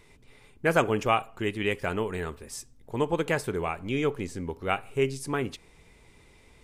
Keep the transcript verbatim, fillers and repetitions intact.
皆さんこんにちは。クリエイティブディレクターのレナウトです。このポッドキャストではニューヨークに住む僕が平日毎日